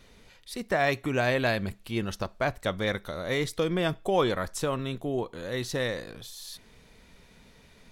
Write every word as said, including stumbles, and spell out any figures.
Sitä ei kyllä eläimet kiinnosta pätkän verkkaa. Ei se toi meidän koirat, se on niinku, ei se...